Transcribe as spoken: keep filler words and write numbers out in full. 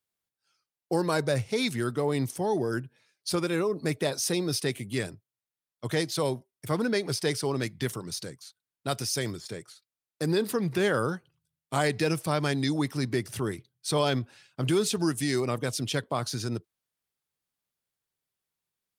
or my behavior going forward so that I don't make that same mistake again. Okay, so if I'm going to make mistakes, I want to make different mistakes, not the same mistakes. And then from there, I identify my new weekly big three. So I'm I'm doing some review, and I've got some check boxes in the